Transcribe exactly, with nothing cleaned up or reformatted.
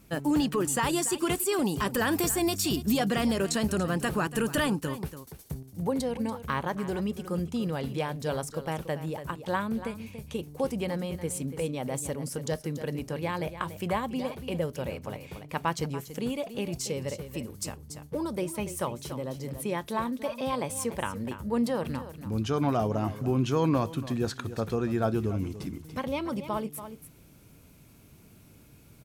Unipolsai Assicurazioni, Atlante S N C, via Brennero centonovantaquattro, Trento. Buongiorno, a Radio Dolomiti continua il viaggio alla scoperta di Atlante, che quotidianamente si impegna ad essere un soggetto imprenditoriale affidabile ed autorevole, capace di offrire e ricevere fiducia. Uno dei sei soci dell'agenzia Atlante è Alessio Prandi. Buongiorno. Buongiorno Laura, buongiorno a tutti gli ascoltatori di Radio Dolomiti. Parliamo di polizze